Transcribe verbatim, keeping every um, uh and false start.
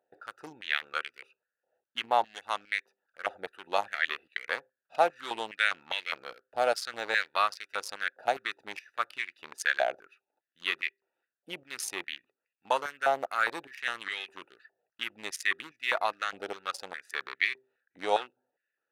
katılmayanlarıdır. İmam Muhammed rahmetullahi aleyh'e göre, hac yolunda malını, parasını ve vasıtasını kaybetmiş fakir kimselerdir. yedi. İbn-i Sebil, malından ayrı düşen yolcudur. İbn-i Sebil diye adlandırılmasının sebebi, yol,